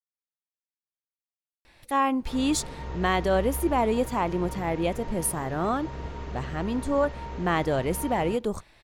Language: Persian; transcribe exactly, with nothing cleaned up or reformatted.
قرن پیش مدارسی برای تعلیم و تربیت پسران و همینطور مدارسی برای دختران